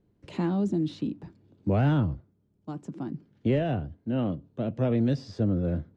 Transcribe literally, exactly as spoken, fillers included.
Cows and sheep. Wow. Lots of fun. Yeah. No, I probably missed some of the